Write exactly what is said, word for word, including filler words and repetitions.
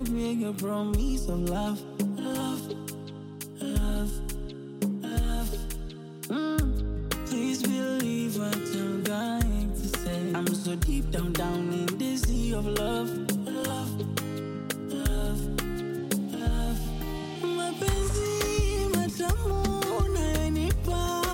Make a promise of love, love, love, love. Mm. Please believe what I'm going to say. I'm so deep down, down in the sea of love, love, love, love. Mapenzi matamu.